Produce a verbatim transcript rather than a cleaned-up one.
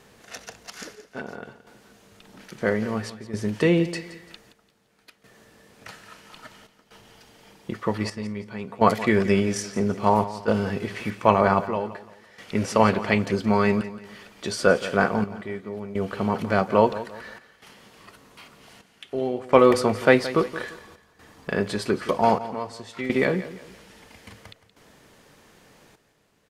Uh, very nice figures indeed. You've probably seen me paint quite a few of these in the past. Uh, if you follow our blog, Inside a Painter's Mind, just search for that on Google and you'll come up with our blog. Or follow us on Facebook, uh, just look for Art Master Studio.